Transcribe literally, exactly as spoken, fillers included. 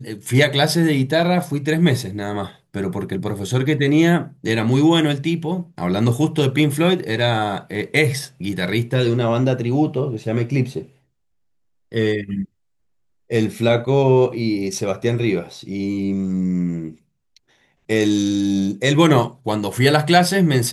Eh, Fui a clases de guitarra, fui tres meses nada más, pero porque el profesor que tenía era muy bueno el tipo, hablando justo de Pink Floyd, era eh, ex guitarrista de una banda tributo que se llama Eclipse. Eh, el Flaco y Sebastián Rivas. Y mm, el, él, bueno, cuando fui a las clases me